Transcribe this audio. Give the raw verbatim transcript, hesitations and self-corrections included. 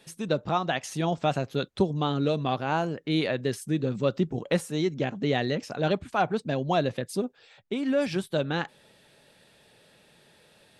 décidé de prendre action face à ce tourment-là moral et a décidé de voter pour essayer de garder Alex. Elle aurait pu faire plus, mais au moins elle a fait ça. Et là, justement,